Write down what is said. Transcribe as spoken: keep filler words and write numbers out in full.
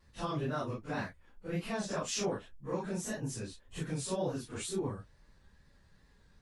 Tom did not look back, but he cast out short, broken sentences to console his pursuer.